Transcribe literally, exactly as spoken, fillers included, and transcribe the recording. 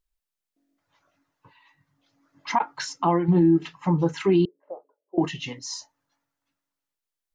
Trucks are removed from the three truck portages.